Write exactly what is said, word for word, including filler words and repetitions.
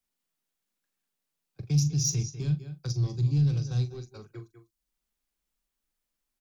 Aquesta séquia es nodria de les aigües del riu.